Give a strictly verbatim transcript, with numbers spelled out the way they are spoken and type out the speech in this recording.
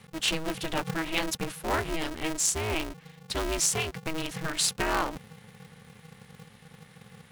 and she lifted up her hands before him and sang till he sank beneath her spell.